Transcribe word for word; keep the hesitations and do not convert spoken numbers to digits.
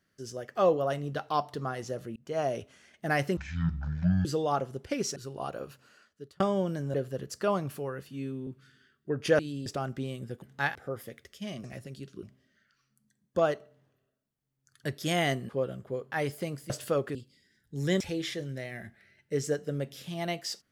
is like, oh, well, I need to optimize every day. And I think you lose a lot of the pace, a lot of the tone and the that it's going for if you were just based on being the perfect king. I think you'd lose. But again, quote unquote, I think this focus limitation there is that the mechanics